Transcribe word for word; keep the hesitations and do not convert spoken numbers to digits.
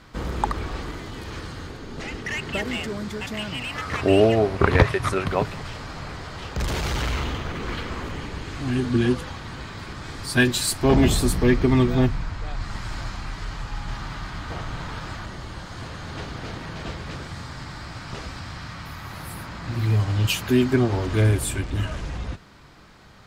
О, блядь, эти зажигалки. Ой, блядь. Санчес, помощь со спайком нужна. Бля, у меня что-то игра лагает сегодня.